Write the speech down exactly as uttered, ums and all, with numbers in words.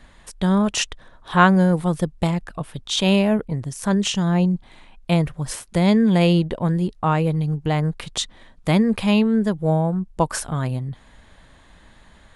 starched, hung over the back of a chair in the sunshine, and was then laid on the ironing blanket. Then came the warm box iron.